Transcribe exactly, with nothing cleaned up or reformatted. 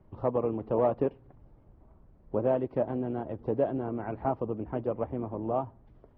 الخبر المتواتر، وذلك أننا ابتدأنا مع الحافظ بن حجر رحمه الله